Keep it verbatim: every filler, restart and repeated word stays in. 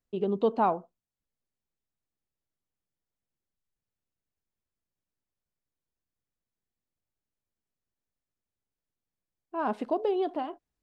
Amiga, no total. Ah, ficou bem até.